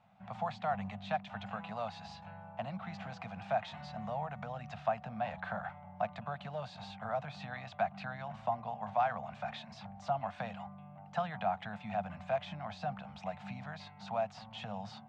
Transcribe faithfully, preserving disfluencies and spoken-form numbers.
Before starting, get checked for tuberculosis. An increased risk of infections and lowered ability to fight them may occur, like tuberculosis or other serious bacterial, fungal, or viral infections. Some are fatal. Tell your doctor if you have an infection or symptoms like fevers, sweats, chills,